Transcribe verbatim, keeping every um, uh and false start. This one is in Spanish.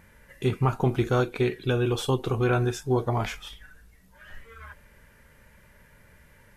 es más complicada que la de los otros grandes guacamayos.